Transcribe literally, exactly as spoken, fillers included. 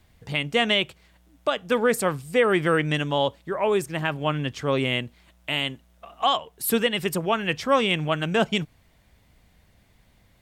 pandemic, but the risks are very, very minimal. You're always going to have one in a trillion. And, oh, so then if it's a one in a trillion, one in a million,